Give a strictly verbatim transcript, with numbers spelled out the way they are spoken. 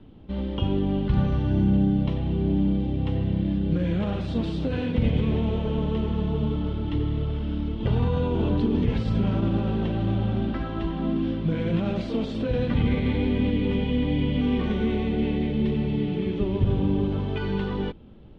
Me has sostenido, oh, tu diestra me has sostenido.